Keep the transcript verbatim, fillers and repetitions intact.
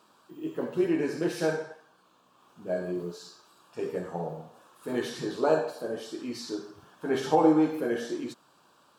he completed his mission, then he was taken home. Finished his Lent, finished the Easter, finished Holy Week, finished the Easter.